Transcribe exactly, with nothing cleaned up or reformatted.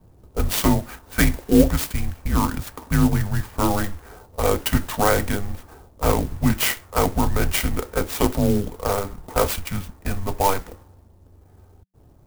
And so Saint Augustine here is clearly referring uh, to dragons, uh, which uh, were mentioned at several uh, passages in the Bible.